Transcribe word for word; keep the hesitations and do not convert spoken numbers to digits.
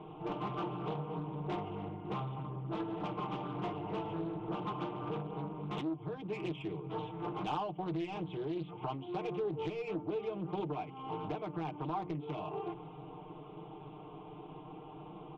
You've heard the issues. Now for the answers from Senator J. William Fulbright, Democrat from Arkansas.